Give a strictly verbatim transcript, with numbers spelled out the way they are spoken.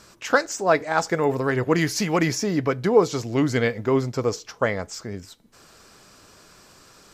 Trent's like asking over the radio, what do you see? What do you see? But Duo's just losing it and goes into this trance. He's